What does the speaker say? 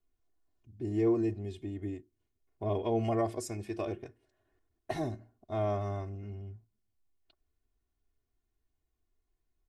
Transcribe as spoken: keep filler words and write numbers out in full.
بيولد مش بيبيض. واو، اول مره اعرف اصلا ان في طائر كده. أم...